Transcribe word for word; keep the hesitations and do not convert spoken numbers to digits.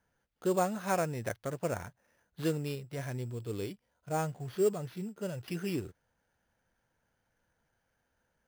गोबां हारानि डाक्टारफोरा जोंनि देहानि बदलै रांखौसो बांसिन गोनांथि होयो।